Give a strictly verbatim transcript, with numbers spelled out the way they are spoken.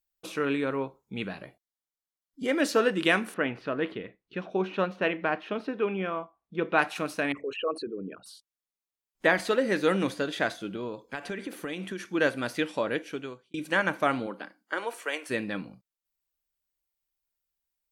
استرالیا رو میبره. یه مثال دیگه هم فرانک سالکه که خوششانس‌ترین بدشانس دنیا یا بدشانس‌ترین خوششانس دنیاست. در سال هزار و نهصد و شصت و دو قطاری که فرین توش بود از مسیر خارج شد و هفده نفر مردن، اما فرین زنده موند.